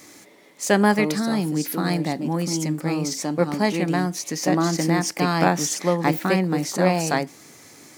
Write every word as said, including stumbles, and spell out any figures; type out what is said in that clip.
Some other time we'd find that moist embrace where pleasure mounts to such synaptic bust. I find myself side